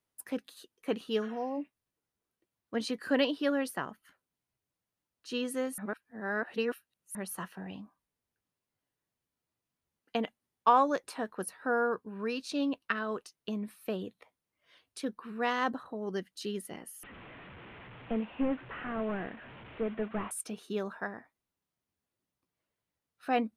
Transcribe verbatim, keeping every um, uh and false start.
could k could heal her when she couldn't heal herself. Jesus her her suffering. And all it took was her reaching out in faith to grab hold of Jesus, and his power did the rest to heal her. Friend,